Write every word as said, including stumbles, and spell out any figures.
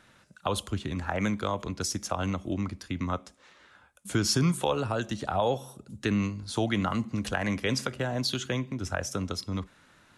Ausbrüche in Heimen gab und das die Zahlen nach oben getrieben hat. Für sinnvoll halte ich auch, den sogenannten kleinen Grenzverkehr einzuschränken. Das heißt dann, dass nur noch